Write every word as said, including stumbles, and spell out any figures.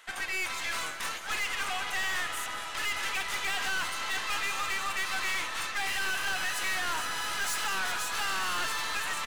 We need you. We need you to go dance. We need you to get together and boogie, boogie, boogie, boogie. Radar Love is here. The star of stars.